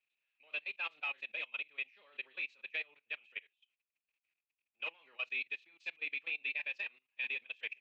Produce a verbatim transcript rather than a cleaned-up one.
more than eight thousand dollars in bail money to ensure the release of the jailed demonstrators. No longer was the dispute simply between the F S M and the administration.